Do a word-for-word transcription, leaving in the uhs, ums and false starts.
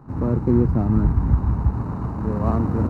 park है ये सामने, जो आम